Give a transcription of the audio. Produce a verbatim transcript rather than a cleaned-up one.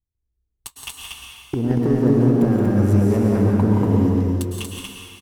Ente zariyo nizingana na bakubi.